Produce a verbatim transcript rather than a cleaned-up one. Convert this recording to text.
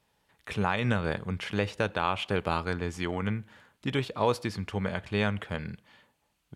Kleinere und schlechter darstellbare Läsionen, die durchaus die Symptome erklären können,